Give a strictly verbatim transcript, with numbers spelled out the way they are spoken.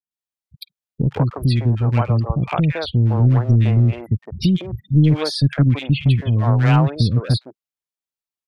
Welcome to the White Zone podcast for Wednesday, May fifteenth. U S Security Futures are rallying, so